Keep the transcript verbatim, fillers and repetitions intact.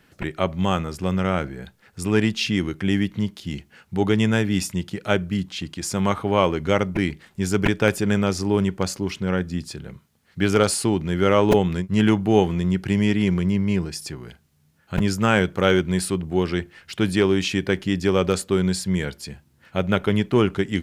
при обмана, злонравия, злоречивы, клеветники, богоненавистники, обидчики, самохвалы, горды, изобретательны на зло, непослушны родителям, безрассудны, вероломны, нелюбовны, непримиримы, немилостивы. Они знают праведный суд Божий, что делающие такие дела достойны смерти. Однако не только их